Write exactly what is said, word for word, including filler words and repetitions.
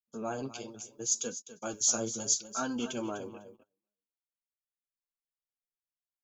The Lion King is listed by the site as undetermined.